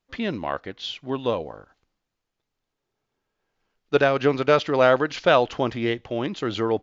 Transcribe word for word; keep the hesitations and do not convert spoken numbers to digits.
European markets were lower. The Dow Jones Industrial Average fell twenty-eight points, or zero